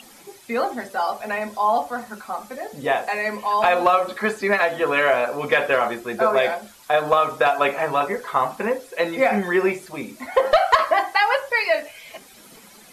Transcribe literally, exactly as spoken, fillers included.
feeling herself, and I am all for her confidence. Yes. And I am all I loved Christina Aguilera. We'll get there, obviously, but, oh, like, yeah. I loved that, like, I love your confidence, and you yeah. seem really sweet. That was pretty good.